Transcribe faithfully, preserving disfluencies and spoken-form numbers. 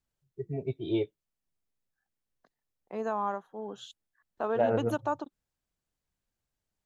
اسمه اي تي ثمانية. ايه ده؟ معرفوش. طب لا انا البيتزا بتاعته